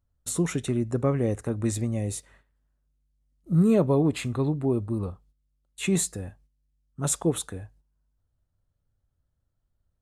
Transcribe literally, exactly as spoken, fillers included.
слушателей добавляет, как бы извиняясь. Небо очень голубое было. Чистое. Московское.